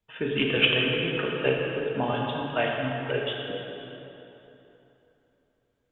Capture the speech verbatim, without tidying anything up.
für sie der ständige Prozess des Malens und Zeichnens selbst ist.